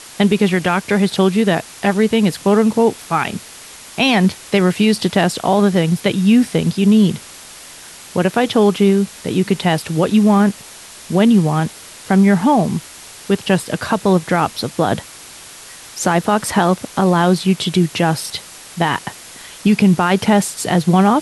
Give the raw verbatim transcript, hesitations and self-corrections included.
and because your doctor has told you that everything is quote-unquote fine. And they refuse to test all the things that you think you need. What if I told you that you could test what you want, when you want, from your home with just a couple of drops of blood? Cyphox Health allows you to do just that. You can buy tests as one-off